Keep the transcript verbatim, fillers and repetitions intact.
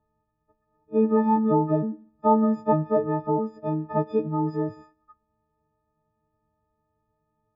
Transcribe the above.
Abraham Lincoln, former Stanford Raffles and Patrick Moses.